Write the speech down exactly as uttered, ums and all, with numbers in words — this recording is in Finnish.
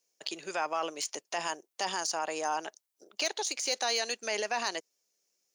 hyvä valmiste tähän, tähän sarjaan. Kertoisitko Etaija nyt meille vähän, että